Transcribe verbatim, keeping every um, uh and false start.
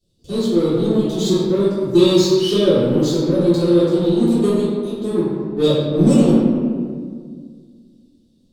That's where you need to support this show. You support Internet T V. You can donate to the minimum